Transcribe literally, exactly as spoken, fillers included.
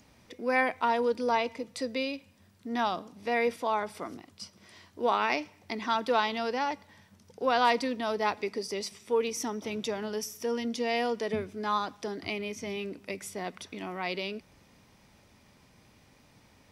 Where I would like it to be? No, very far from it. Why? And how do I know that? Well, I do know that because there's forty-something journalists still in jail that have not done anything except, you know, writing.